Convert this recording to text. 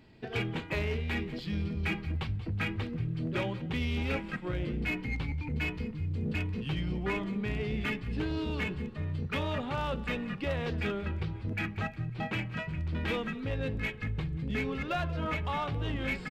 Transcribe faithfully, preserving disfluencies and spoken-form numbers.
Hey Jude, don't be afraid. You were made to go out and get her. The minute you let her under your